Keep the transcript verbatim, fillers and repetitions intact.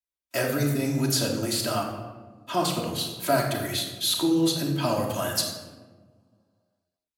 Everything would suddenly stop. Hospitals, factories, schools, and power plants.